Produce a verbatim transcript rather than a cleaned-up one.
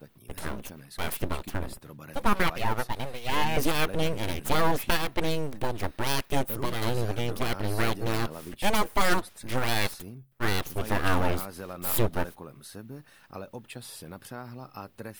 ostatní nezaručené zkušenosti mistro barev. Is happening and it's always happening. Bunch of brackets that are in the games happening right now. N F L draft drafts which are always super. Kolem sebe, ale občas se napřáhla a trefila